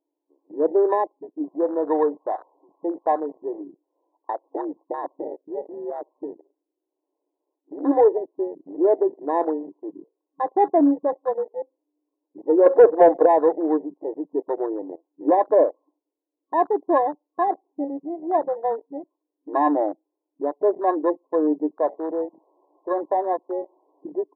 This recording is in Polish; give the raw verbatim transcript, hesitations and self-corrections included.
z jednej matki i z jednego ojca, z tej samej ziemi, a ten statek jest jak Ty. I możecie nie być na moim ciebie. A co to mi chcesz powiedzieć? Że ja też mam prawo ułożyć te życie po mojemu. Ja też. A to co? Patrz, czyli jeden wąsy. Mamo, ja też mam dość swojej dyktatury, wtrącania się i